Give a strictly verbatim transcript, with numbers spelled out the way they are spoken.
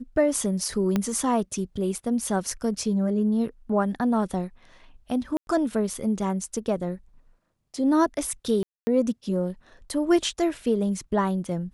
Persons who in society place themselves continually near one another and who converse and dance together do not escape ridicule to which their feelings blind them.